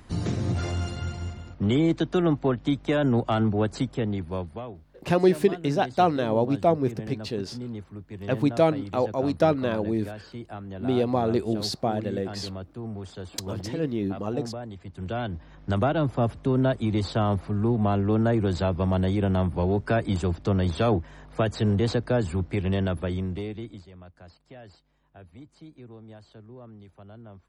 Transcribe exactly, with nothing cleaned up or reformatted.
Can we fin- Is that done now? Are we done with the pictures? Have we done? Are, are we done now with me and my little spider legs? I'm telling you, my legs. Nambarany fahafotoana iresahan'ny filoha manoloana ireo zava-manahirana amin'ny vahoaka izao fotoana izao fa tsy niresaka zo pirenena vahiny rery izay mahakasika azy. Avitsy ireo miasa loha amin'ny fananana